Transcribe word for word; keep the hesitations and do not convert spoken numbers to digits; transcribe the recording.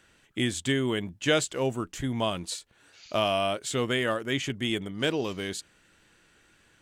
is due in just over two months. Uh, so they are they should be in the middle of this.